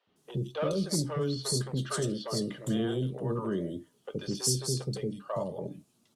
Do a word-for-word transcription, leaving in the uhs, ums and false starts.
It does impose some constraints on command ordering, but this is just a big problem.